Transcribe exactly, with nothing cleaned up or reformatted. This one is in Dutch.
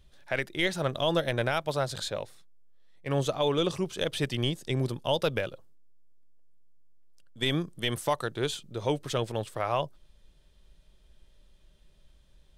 Hij deed eerst aan een ander en daarna pas aan zichzelf. In onze oude lullengroepsapp zit hij niet. Ik moet hem altijd bellen. Wim, Wim Vakker dus, de hoofdpersoon van ons verhaal,